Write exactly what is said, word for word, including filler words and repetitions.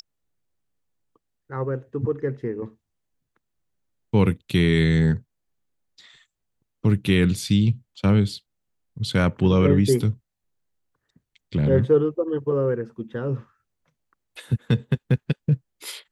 A ver, ¿tú por qué el ciego? porque, porque él sí, ¿sabes? O sea, pudo haber Él sí. visto, El claro. sordo también puede haber escuchado.